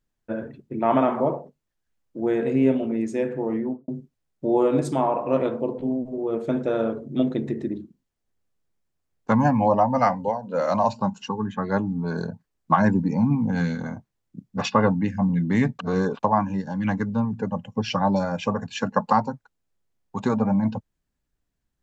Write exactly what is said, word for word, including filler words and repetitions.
العمل عن بعد، وايه هي مميزاته وعيوبه، ونسمع رأيك برضو. فانت ممكن تبتدي. تمام. هو العمل عن بعد، انا اصلا في شغلي شغال آه، معايا في بي ان بشتغل بيها من البيت. آه، طبعا هي امنه جدا، تقدر تخش على شبكه الشركه بتاعتك وتقدر ان انت